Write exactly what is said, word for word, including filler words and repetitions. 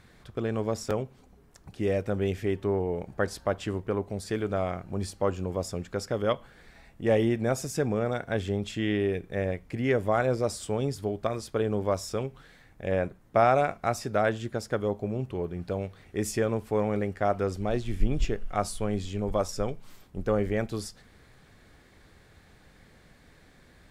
Pela inovação, que é também feito participativo pelo Conselho da Municipal de Inovação de Cascavel. E aí, nessa semana, a gente é, cria várias ações voltadas para a inovação é, para a cidade de Cascavel como um todo. Então, esse ano foram elencadas mais de vinte ações de inovação. Então, eventos